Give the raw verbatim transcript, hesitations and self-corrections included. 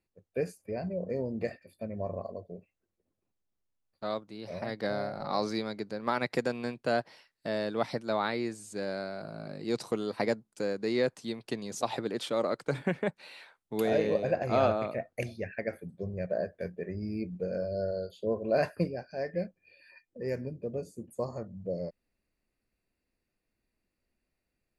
التست يعني، وايه ونجحت في تاني مرة على طول. طب دي تمام. حاجة عظيمة جدا. معنى كده ان انت آه، الواحد لو عايز آه، يدخل الحاجات ديت يمكن يصاحب الاتش ار اكتر. و ايوه، لا هي على اه فكره اي حاجه في الدنيا بقى، تدريب، آه، شغل اي حاجه، هي ان انت بس تصاحب